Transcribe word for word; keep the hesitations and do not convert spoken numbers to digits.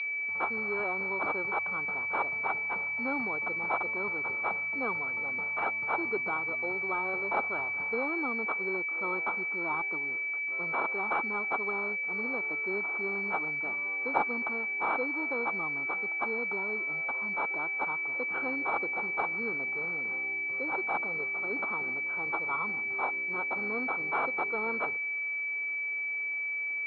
to your annual service contract then. No more domestic overdue. No more limits. Say goodbye to old wireless forever. There are moments we look forward to throughout the week, when stress melts away and we let the good feelings linger. This winter, savor those moments with Ghirardelli Intense Dark Chocolate, the crunch that keeps you in the game. There's extended playtime in the crunch of almonds, not to mention six grams of